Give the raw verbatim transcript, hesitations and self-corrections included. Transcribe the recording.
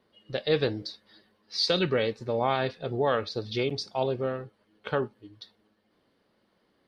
The event celebrates the life and works of James Oliver Curwood.